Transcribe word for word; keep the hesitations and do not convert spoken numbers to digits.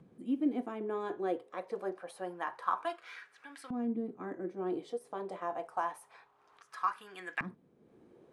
Even if I'm not like actively pursuing that topic, sometimes when I'm doing art or drawing, it's just fun to have a class talking in the back.